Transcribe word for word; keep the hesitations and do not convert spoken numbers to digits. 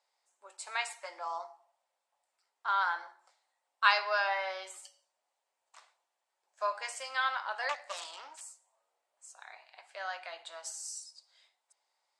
to my spindle. Um, I was focusing on other things. Sorry, I feel like I just